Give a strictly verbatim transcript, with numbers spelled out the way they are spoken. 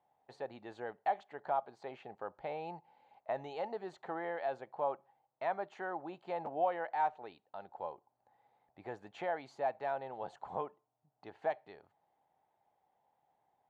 said he deserved extra compensation for pain and the end of his career as a, quote, amateur weekend warrior athlete, unquote, because the chair he sat down in was, quote, defective.